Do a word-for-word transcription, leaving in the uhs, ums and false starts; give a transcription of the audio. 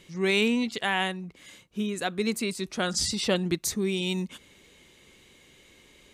range and his ability to transition between